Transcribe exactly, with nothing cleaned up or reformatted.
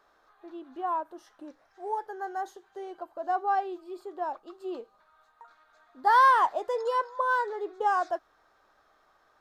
Ребятушки, вот она наша тыковка. Давай, иди сюда, иди. Да, это не обман, ребята.